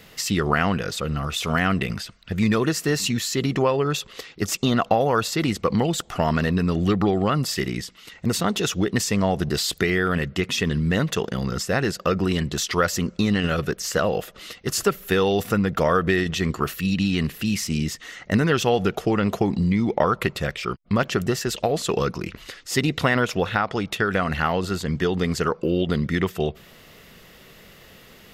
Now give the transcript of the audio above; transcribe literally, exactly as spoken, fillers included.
see around us and our surroundings. Have you noticed this, you city dwellers? It's in all our cities, but most prominent in the liberal-run cities. And it's not just witnessing all the despair and addiction and mental illness. That is ugly and distressing in and of itself. It's the filth and the garbage and graffiti and feces. And then there's all the quote-unquote new architecture. Much of this is also ugly. City planners will happily tear down houses and buildings that are old and beautiful